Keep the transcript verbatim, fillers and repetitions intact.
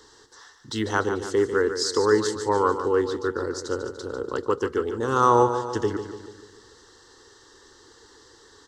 Do you have any favorite stories from former employees with regards to, to like what they're doing now? Did they